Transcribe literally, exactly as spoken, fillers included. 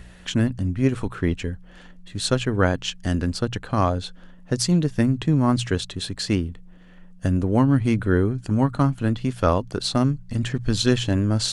Affectionate and beautiful creature, to such a wretch and in such a cause, had seemed a thing too monstrous to succeed, and the warmer he grew, the more confident he felt that some interposition must